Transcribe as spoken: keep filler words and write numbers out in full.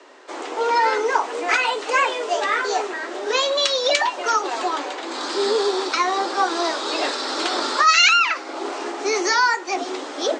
No, I like it. Maybe you go for it. I will go for it. Ah! This is all the